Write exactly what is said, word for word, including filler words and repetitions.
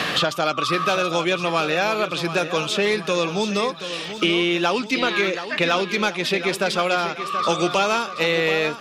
O sea, hasta la presidenta del gobierno balear, la presidenta del Consell, todo el mundo. Y la última que, que la última que sé que estás ahora ocupada, eh,